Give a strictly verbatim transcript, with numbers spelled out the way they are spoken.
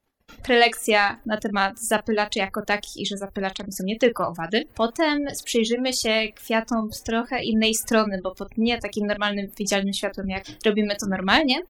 prelekcja na temat zapylaczy jako takich i że zapylaczami są nie tylko owady. Potem przyjrzymy się kwiatom z trochę innej strony, bo pod nie takim normalnym, widzialnym światłem, jak robimy to normalnie,